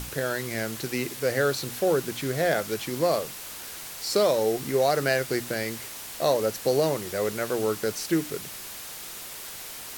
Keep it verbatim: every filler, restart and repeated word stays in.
comparing him to the, the Harrison Ford that you have, that you love. So you automatically think, oh, that's baloney. That would never work. That's stupid.